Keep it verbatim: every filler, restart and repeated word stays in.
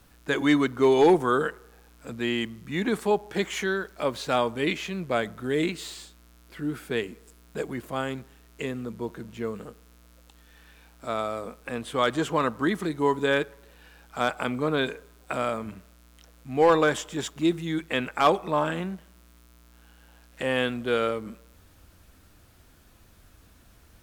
that we would go over the beautiful picture of salvation by grace through faith that we find in the book of Jonah. Uh, and so I just want to briefly go over that. I, I'm going to um, more or less just give you an outline and um,